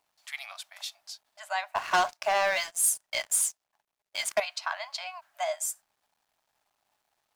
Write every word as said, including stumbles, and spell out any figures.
treating those patients. Design for healthcare is is is very challenging. There's